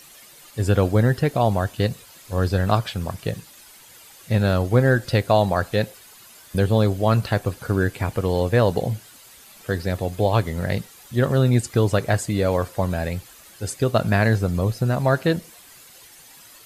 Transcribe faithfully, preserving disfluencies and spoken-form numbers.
Is it a winner-take-all market, or is it an auction market? In a winner-take-all market, there's only one type of career capital available. For example, blogging, right? You don't really need skills like S E O or formatting. The skill that matters the most in that market